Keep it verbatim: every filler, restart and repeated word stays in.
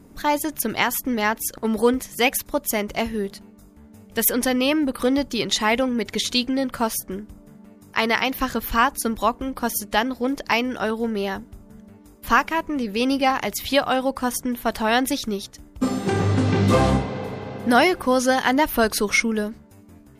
Preise zum ersten März um rund sechs Prozent erhöht. Das Unternehmen begründet die Entscheidung mit gestiegenen Kosten. Eine einfache Fahrt zum Brocken kostet dann rund einen Euro mehr. Fahrkarten, die weniger als vier Euro kosten, verteuern sich nicht. Neue Kurse an der Volkshochschule.